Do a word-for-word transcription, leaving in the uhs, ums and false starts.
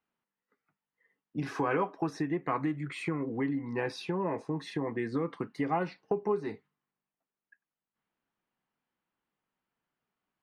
Il faut alors procéder par déduction ou élimination en fonction des autres tirages proposés.